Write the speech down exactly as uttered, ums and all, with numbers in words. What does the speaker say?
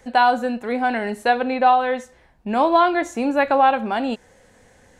one thousand three hundred seventy dollars no longer seems like a lot of money.